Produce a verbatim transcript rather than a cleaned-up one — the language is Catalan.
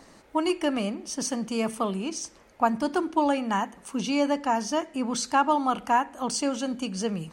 Únicament se sentia feliç quan, tot empolainat, fugia de casa i buscava al mercat els seus antics amics.